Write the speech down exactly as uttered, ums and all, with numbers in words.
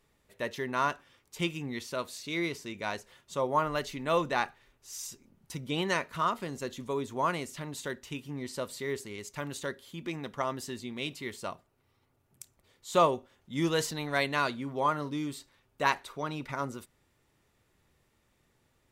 that you're not taking yourself seriously, guys. So I want to let you know that to gain that confidence that you've always wanted, it's time to start taking yourself seriously. It's time to start keeping the promises you made to yourself. So you listening right now, you want to lose that twenty pounds of